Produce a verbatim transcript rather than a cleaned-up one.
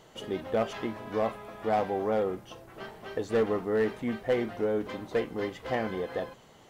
dusty, rough gravel roads, as there were very few paved roads in Saint Mary's County at that time.